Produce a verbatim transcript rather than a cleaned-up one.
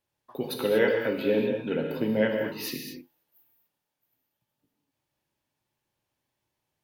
Parcours scolaire à Vienne de la primaire au lycée.